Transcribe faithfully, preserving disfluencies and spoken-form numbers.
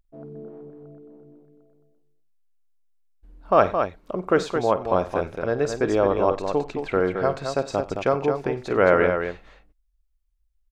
Hi, I'm Chris from WhitePython, and in this video I'd like to talk you through how to set up a jungle-themed terrarium